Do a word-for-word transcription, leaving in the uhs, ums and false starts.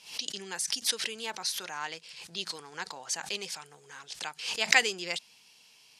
in una schizofrenia pastorale, dicono una cosa e ne fanno un'altra. E accade in diversi